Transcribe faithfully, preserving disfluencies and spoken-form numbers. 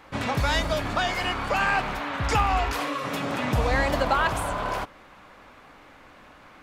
Cabango playing it in front. Goal! Where into the box?